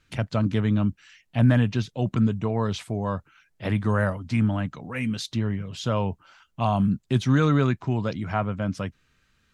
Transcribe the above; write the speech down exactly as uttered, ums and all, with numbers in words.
kept on giving them. And then it just opened the doors for Eddie Guerrero, Dean Malenko, Rey Mysterio. So um, it's really, really cool that you have events like